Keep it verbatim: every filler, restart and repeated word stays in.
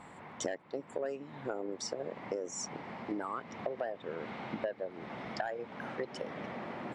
Technically, Hamza is not a letter, but a diacritic.